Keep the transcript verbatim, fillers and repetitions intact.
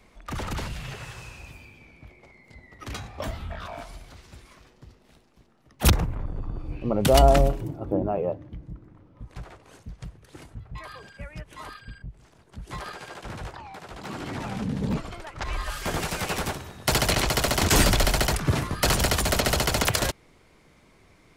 I'm gonna die. Okay, not yet.